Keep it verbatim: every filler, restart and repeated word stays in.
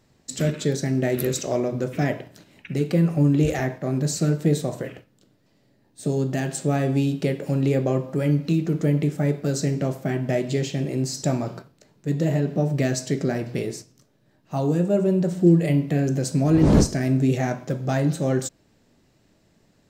structures and digest all of the fat. They can only act on the surface of it. So that's why we get only about twenty to twenty-five percent of fat digestion in stomach with the help of gastric lipase. However, when the food enters the small intestine, we have the bile salts.